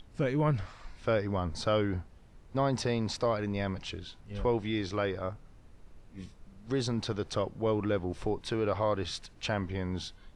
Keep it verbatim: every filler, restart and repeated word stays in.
thirty-one. thirty-one. So nineteen, started in the amateurs. Yeah. twelve years later, you've risen to the top, world level, fought two of the hardest champions